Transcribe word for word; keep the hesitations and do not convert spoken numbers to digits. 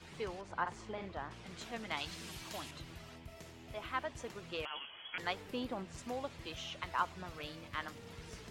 Fills are slender and terminate in a point. Their habits are gregarious and they feed on smaller fish and other marine animals.